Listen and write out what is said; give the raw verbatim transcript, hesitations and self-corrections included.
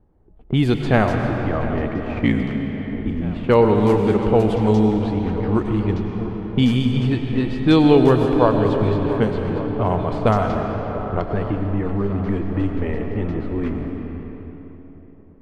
He's a talented young man. Can shoot. He, he showed a little bit of post moves. He can. He can. He, he, he it's still a little work in progress with his defensive um, assignment. But I think he can be a really good big man in this league.